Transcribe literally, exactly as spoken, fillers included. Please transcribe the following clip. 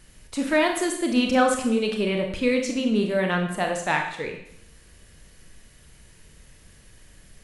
To Francis, the details communicated appeared to be meager and unsatisfactory.